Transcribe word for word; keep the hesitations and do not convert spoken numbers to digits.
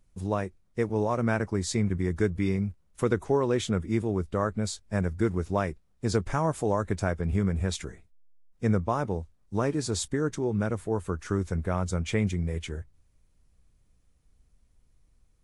of light, it will automatically seem to be a good being, for the correlation of evil with darkness, and of good with light, is a powerful archetype in human history. In the Bible, light is a spiritual metaphor for truth and God's unchanging nature.